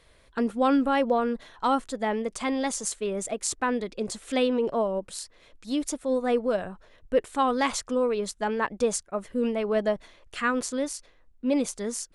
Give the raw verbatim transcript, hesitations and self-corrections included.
And one by one, after them the ten lesser spheres expanded into flaming orbs. Beautiful they were, but far less glorious than that disk of whom they were the counsellors, ministers,